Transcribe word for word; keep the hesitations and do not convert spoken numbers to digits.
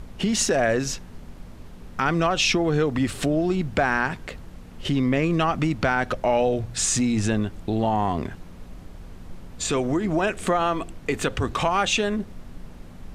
He says, I'm not sure he'll be fully back. He may not be back all season long. So we went from it's a precaution